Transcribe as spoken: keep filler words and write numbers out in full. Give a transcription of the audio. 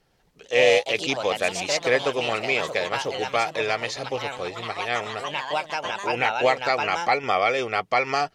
Eh, equipo tan discreto como el mío, que además ocupa en la mesa, pues os podéis imaginar una, una cuarta, una, una palma, cuarta, una, una palma, ¿vale? Una palma